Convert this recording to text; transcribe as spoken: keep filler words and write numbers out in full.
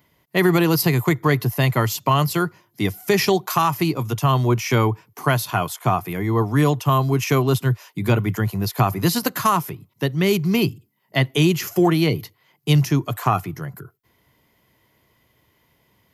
Hey, everybody, let's take a quick break to thank our sponsor, the official coffee of the Tom Woods Show, Press House Coffee. Are you a real Tom Woods Show listener? You got to be drinking this coffee. This is the coffee that made me, at age forty-eight, into a coffee drinker.